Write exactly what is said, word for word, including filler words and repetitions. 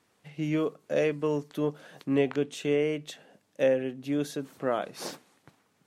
You able to negotiate a reduced price?